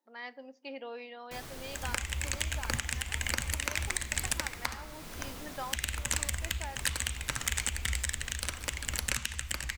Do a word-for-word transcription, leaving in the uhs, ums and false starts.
बनाया तुम इसकी हीरोइन हो या तुम्हें ये गाना तुम्हें ही गाना है ना, तो मेरे को लगता था हाँ मैं उस चीज में जाऊँ तो सोच के शायद